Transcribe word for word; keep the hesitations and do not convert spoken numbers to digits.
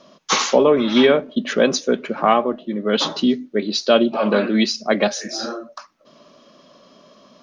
The following year he transferred to Harvard University, where he studied under Louis Agassiz.